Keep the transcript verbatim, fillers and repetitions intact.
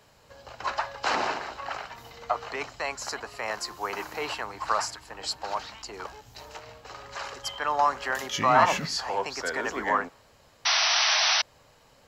A big thanks to the fans who've waited patiently for us to finish Spelunky two. It's been a long journey, Jeez, but I think it's going to be worth it.